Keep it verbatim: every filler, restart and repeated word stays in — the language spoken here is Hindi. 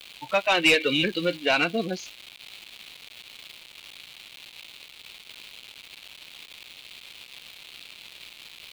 मौका कहाँ दिया तुमने, तुम्हें तो जाना था बस।